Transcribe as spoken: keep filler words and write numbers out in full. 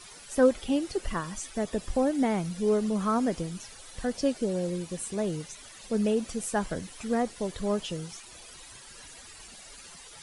So it came to pass that the poor men who were Muhammadans, particularly the slaves, were made to suffer dreadful tortures.